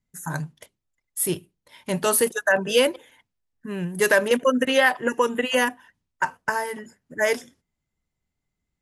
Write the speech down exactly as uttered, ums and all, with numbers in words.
Elefante. Sí. Entonces yo también, mm, yo también pondría, lo pondría a, a él, a él.